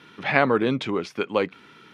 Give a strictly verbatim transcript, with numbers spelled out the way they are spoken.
hammered into us that, like,